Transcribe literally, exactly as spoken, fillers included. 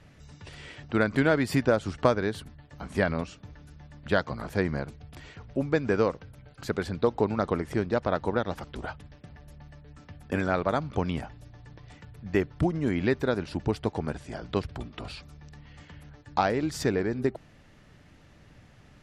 Durante una visita a sus padres, ancianos, ya con Alzheimer, un vendedor se presentó con una colección ya para cobrar la factura. En el albarán ponía: de puño y letra del supuesto comercial, dos puntos. A él se le vende